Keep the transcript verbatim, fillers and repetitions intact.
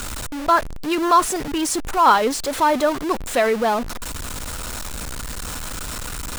But you mustn't be surprised if I don't look very well.